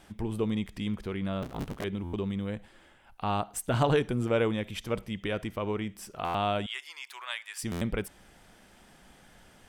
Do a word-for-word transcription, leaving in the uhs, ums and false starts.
plus Dominic Thiem, ktorý na Antuke jednoducho dominuje. A stále je ten Zverev nejaký štvrtý, piatý favorit a jediný turnaj, kde si viem predstaviť